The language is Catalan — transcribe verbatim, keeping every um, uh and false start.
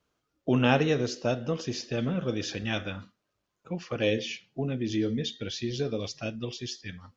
Una àrea d'estat del sistema redissenyada, que ofereix una visió més precisa de l'estat del sistema.